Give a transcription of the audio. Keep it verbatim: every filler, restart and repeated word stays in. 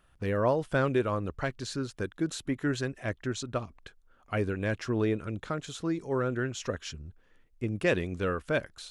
They are all founded on the practices that good speakers and actors adopt, either naturally and unconsciously or under instruction, in getting their effects.